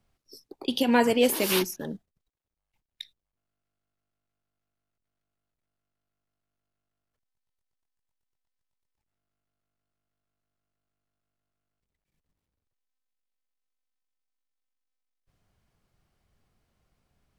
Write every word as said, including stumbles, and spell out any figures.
¿Y qué más series te gustan?